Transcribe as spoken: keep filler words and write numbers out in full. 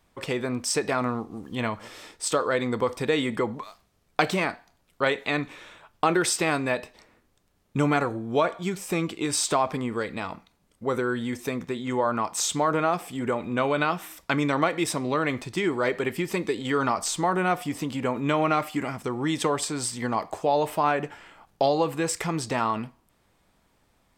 okay, then sit down and, you know, start writing the book today, you'd go, I can't, right? And understand that no matter what you think is stopping you right now, whether you think that you are not smart enough, you don't know enough. I mean, there might be some learning to do, right? But if you think that you're not smart enough, you think you don't know enough, you don't have the resources, you're not qualified, all of this comes down